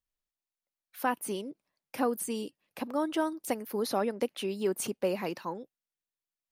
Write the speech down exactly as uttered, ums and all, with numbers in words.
發展、購置及安裝政府所用的主要設備系統